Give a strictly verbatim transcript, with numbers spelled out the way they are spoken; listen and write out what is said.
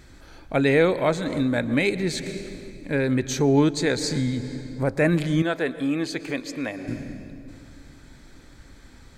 Og lave også en matematisk øh, metode til at sige, hvordan ligner den ene sekvens den anden.